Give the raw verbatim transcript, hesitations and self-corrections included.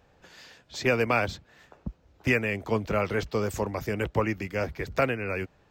Si además tiene en contra al resto de formaciones políticas que están en el ayuntamiento